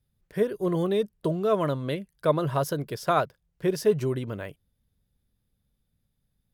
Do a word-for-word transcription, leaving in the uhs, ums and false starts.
फिर उन्होंने तूंगा वणम में कमल हासन के साथ फिर से जोड़ी बनाई।